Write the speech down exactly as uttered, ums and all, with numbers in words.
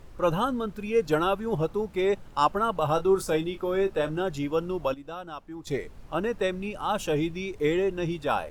પ્રધાનમંત્રીએ જણાવ્યું હતું કે આપણા બહાદુર સૈનિકોએ તેમના જીવનનું બલિદાન આપ્યું છે અને તેમની આ શહીદી એળે નહીં જાય.